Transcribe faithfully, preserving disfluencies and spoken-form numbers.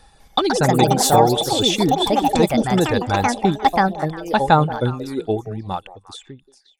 On examining the soles of the shoes taken from the dead man's feet, I found only the ordinary mud of the streets.